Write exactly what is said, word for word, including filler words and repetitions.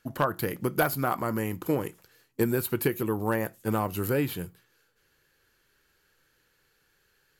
partake. But that's not my main point in this particular rant and observation.